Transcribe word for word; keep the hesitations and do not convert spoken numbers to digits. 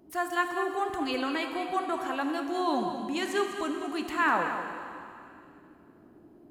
फिसाज्लाखौ गन्थं एल'नायखौ बन्द खालामनो बुं। बियो जोबोद मुगैथाव।